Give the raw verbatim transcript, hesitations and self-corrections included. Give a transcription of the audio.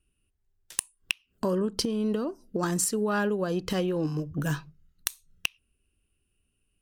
Olutindo wansi waalwo wayitayo omugga.